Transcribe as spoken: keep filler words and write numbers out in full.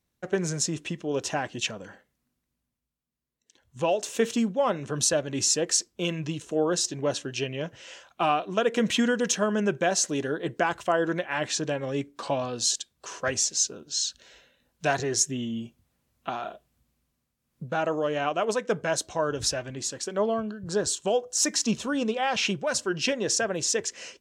weapons and see if people attack each other. Vault fifty-one from seventy-six in the forest in West Virginia. Uh, let a computer determine the best leader. It backfired and accidentally caused crises. That is the uh, Battle Royale. That was like the best part of seventy-six that no longer exists. Vault sixty-three in the Ash Heap, West Virginia, seventy-six.